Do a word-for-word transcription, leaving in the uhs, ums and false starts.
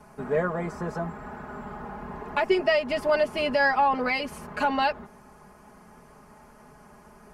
Their racism? I think they just want to see their own race come up.